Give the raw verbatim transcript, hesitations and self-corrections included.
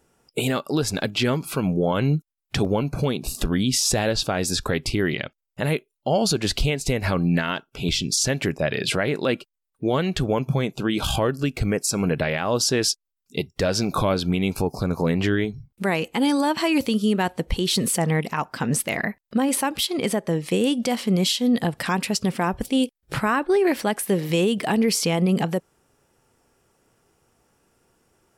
You know, listen, a jump from one to one point three satisfies this criteria. And I also just can't stand how not patient-centered that is, right? Like, one to one point three hardly commits someone to dialysis. It doesn't cause meaningful clinical injury. Right. And I love how you're thinking about the patient-centered outcomes there. My assumption is that the vague definition of contrast nephropathy probably reflects the vague understanding of the